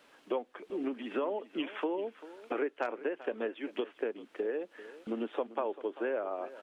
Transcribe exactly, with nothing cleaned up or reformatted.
Donc nous disons il faut retarder ces mesures d'austérité. Nous ne sommes pas opposés à